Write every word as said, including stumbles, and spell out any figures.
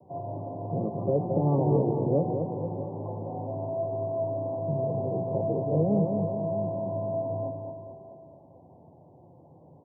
Press down a little bit. Couple there.